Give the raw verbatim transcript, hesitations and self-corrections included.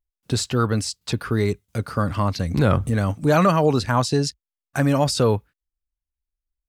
disturbance to create a current haunting. No. You know, we I don't know how old his house is. I mean, also,